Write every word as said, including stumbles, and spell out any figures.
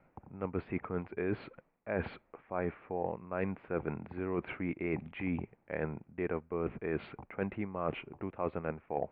Number sequence is S five four nine seven zero three eight G and date of birth is twentieth March two thousand four.